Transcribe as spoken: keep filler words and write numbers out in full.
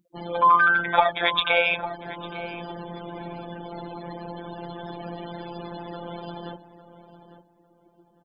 Cartridge game.